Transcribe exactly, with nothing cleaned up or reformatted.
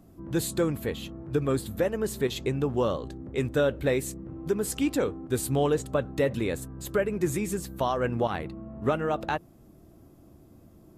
The stonefish, the most venomous fish in the world. In third place, the mosquito, the smallest but deadliest, spreading diseases far and wide. Runner-up at